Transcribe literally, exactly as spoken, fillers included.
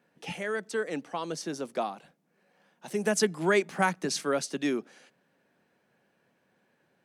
character and promises of God. I think that's a great practice for us to do.